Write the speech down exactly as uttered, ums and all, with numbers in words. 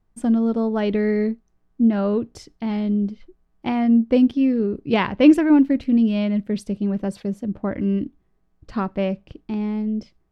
on a little lighter note. And and thank you. Yeah, thanks everyone for tuning in and for sticking with us for this important topic. And